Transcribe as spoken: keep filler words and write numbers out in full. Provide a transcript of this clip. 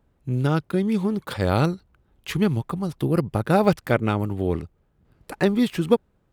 ناکٲمی ہنٛد خیال چھ مےٚ مکمل طور بغاوت کرناون وول تہٕ امہ وز چھس بہ